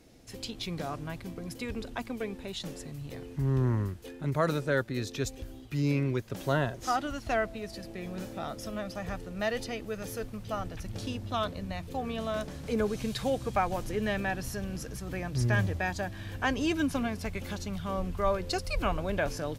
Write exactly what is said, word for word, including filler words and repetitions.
It's a teaching garden. I can bring students, I can bring patients in here. Mm. And part of the therapy is just being with the plants. Part of the therapy is just being with the plants. Sometimes I have them meditate with a certain plant. That's a key plant in their formula. You know, we can talk about what's in their medicines so they understand mm. it better. And even sometimes take a cutting home, grow it, just even on a windowsill.